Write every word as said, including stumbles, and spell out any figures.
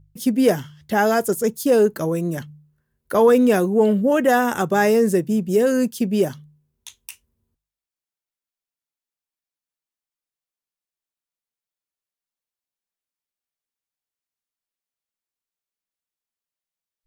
Kibiya ta ratsa tsakiyar ƙawanya. Ƙawanya ruwan hoda a bayan zabibiyar kibiya.